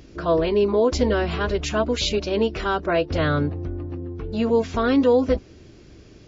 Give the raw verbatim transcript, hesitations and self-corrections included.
Call any more to know how to troubleshoot any car breakdown. You will find all the